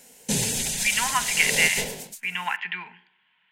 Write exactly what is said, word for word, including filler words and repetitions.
We know how to get there. We know what to do.